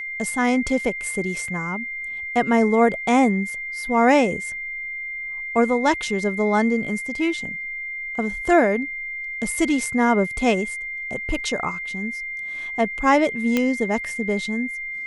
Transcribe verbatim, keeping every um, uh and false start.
a scientific city snob, at my Lord N's soirees, or the lectures of the London Institution. Of a third, a city snob of taste, at picture auctions, at private views of exhibitions,